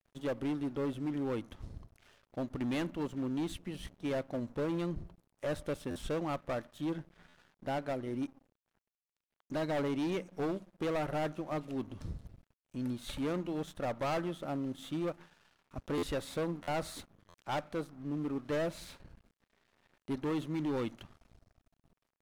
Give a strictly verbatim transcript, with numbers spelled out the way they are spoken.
de abril de dois mil e oito. Cumprimento os munícipes que acompanham esta sessão a partir da galeria, da galeria ou pela rádio Agudo. Iniciando os trabalhos, anuncio a apreciação das atas número dez de dois mil e oito.